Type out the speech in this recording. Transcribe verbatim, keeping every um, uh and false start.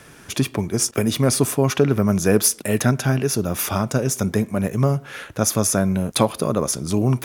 Stichpunkt ist, wenn ich mir das so vorstelle, wenn man selbst Elternteil ist oder Vater ist, dann denkt man ja immer, das, was seine Tochter oder was sein Sohn